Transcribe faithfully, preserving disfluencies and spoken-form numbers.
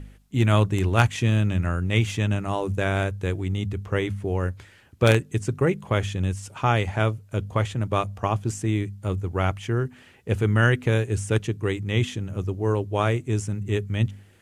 you know, the election and our nation and all of that that we need to pray for. But it's a great question. It's, hi, I have a question about prophecy of the rapture. If America is such a great nation of the world, why isn't it mentioned?